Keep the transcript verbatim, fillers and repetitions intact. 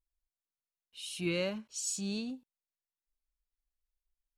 学习